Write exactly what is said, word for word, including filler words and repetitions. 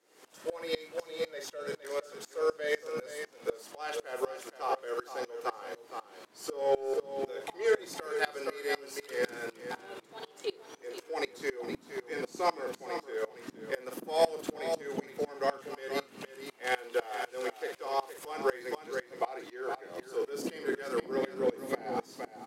twenty-eight twenty, and they started doing some surveys, and this, the splash pad rose to the top every single time. So the community started having meetings in in twenty-two, in the summer of twenty-two. In the fall of twenty-two, we formed our committee, and uh, then we kicked off fundraising about a year ago. So this came together really, really fast.